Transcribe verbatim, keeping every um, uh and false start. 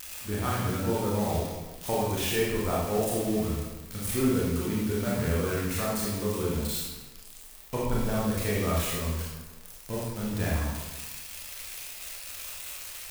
Behind and above them all, hovered the shape of that awful woman, and through them gleamed the memory of their entrancing loveliness. Up and down the cave I strode, up and down.